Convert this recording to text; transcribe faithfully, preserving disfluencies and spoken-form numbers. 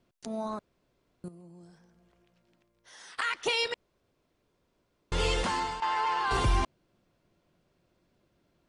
One. I came